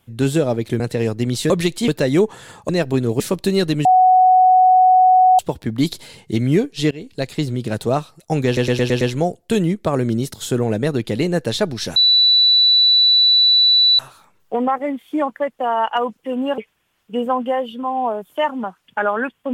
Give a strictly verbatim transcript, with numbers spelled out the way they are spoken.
Deux heures avec l'intérieur d'émission. Objectif de Taillot, en air Bruno Ruff, obtenir des mesures sport public et mieux gérer la crise migratoire. Engagement tenu par le ministre selon la maire de Calais, Natacha Bouchard. On a réussi en fait à, à obtenir des engagements euh, fermes. Alors le